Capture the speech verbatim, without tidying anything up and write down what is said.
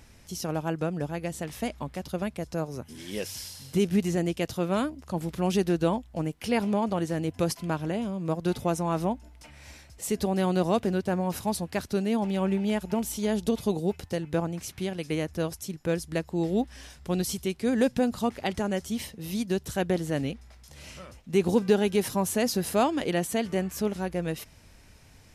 sur leur album Le Raga Salfait en quatre-vingt-quatorze. Yes. Début des années quatre-vingts, quand vous plongez dedans, on est clairement dans les années post-Marley, hein, mort deux trois ans avant. Ces tournées en Europe et notamment en France ont cartonné, ont mis en lumière dans le sillage d'autres groupes tels Burning Spear, les Gladiators, Steel Pulse, Black Uhuru, pour ne citer que le punk rock alternatif vit de très belles années. Des groupes de reggae français se forment et la scène dancehall ragamuffin